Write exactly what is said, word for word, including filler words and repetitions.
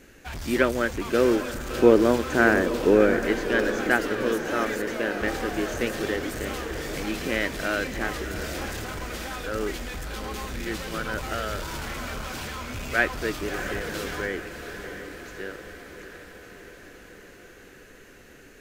You don't want it to go for a long time, or it's gonna stop the whole song and it's gonna mess up your sync with everything, and you can't uh, tap it enough. So you just wanna uh, right click it and then it'll break still.